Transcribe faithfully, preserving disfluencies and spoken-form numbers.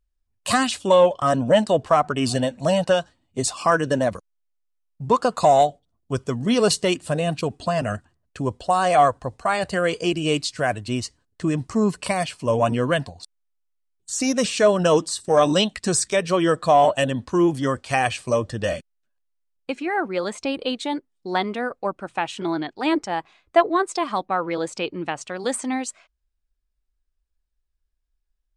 Cash flow on rental properties in Atlanta is harder than ever. Book a call with the Real Estate Financial Planner to apply our proprietary eighty-eight strategies to improve cash flow on your rentals. See the show notes for a link to schedule your call and improve your cash flow today. If you're a real estate agent, lender, or professional in Atlanta that wants to help our real estate investor listeners,